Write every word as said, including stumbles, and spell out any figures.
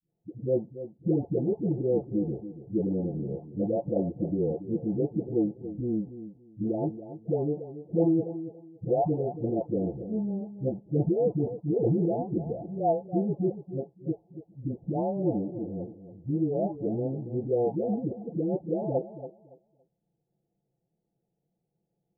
Because since you're looking good to get an interview, and that's how you should do it, you can basically do the twentieth, twentieth, alternate the next interview. But the thing is, yeah, he answered that. He was just, just be smiling and do the rest, and then you go, yeah, he was just like,